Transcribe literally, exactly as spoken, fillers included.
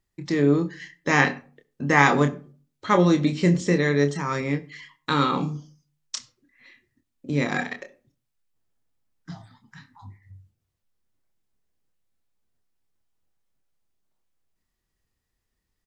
do that that would probably be considered Italian. Um, yeah.